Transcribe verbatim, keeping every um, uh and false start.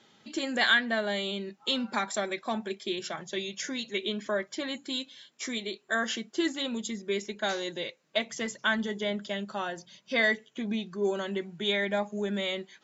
treating the underlying impacts or the complications. So you treat the infertility, treat the hirsutism, which is basically the excess androgen can cause hair to be grown on the beard of women,